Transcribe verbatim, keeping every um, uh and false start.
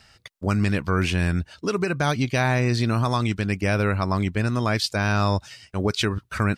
one minute version, a little bit about you guys, you know, how long you've been together, how long you've been in the lifestyle, and what's your current